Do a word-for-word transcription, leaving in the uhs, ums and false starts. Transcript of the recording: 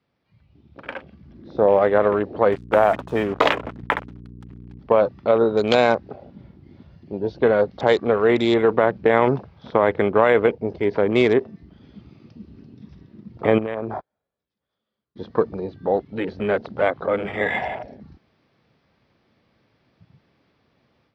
So I got to replace that too. But other than that, I'm just going to tighten the radiator back down so I can drive it in case I need it. And then just putting these bolt these nuts back on here.